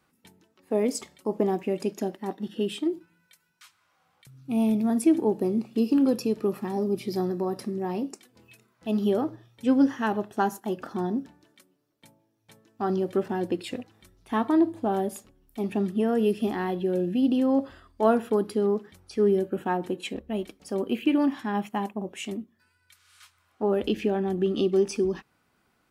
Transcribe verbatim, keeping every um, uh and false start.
First, open up your TikTok application. And once you've opened, you can go to your profile, which is on the bottom right. And here, you will have a plus icon on your profile picture. Tap on the plus, and from here, you can add your video or photo to your profile picture, right? So if you don't have that option, or if you are not being able to